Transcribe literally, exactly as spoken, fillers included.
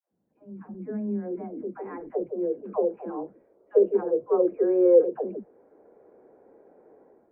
anytime during your event just by accessing your control panel. So if you have a slow period or something